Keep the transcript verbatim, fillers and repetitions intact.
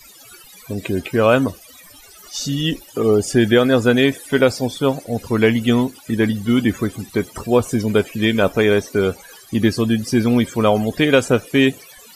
donc euh, Q R M, qui euh, ces dernières années fait l'ascenseur entre la Ligue un et la Ligue deux. Des fois ils font peut-être trois saisons d'affilée, mais après ils restent, euh, ils descendent une saison, ils font la remontée. Et là ça fait